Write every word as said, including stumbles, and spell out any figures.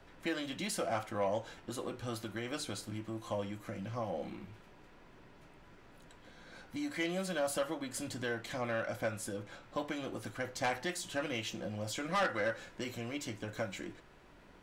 Failing to do so, after all, is what would pose the gravest risk to the people who call Ukraine home. The Ukrainians are now several weeks into their counter-offensive, hoping that with the correct tactics, determination, and Western hardware, they can retake their country.